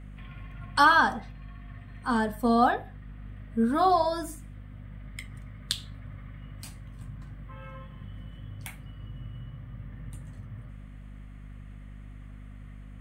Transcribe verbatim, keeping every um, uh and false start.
R. R for rose.